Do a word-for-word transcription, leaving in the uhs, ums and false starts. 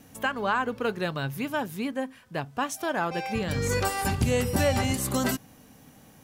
Está no ar o programa Viva a Vida da Pastoral da Criança. Fiquei feliz quando